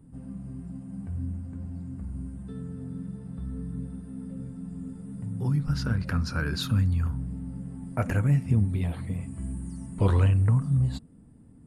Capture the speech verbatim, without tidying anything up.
Hoy vas a alcanzar el sueño a través de un viaje por la enorme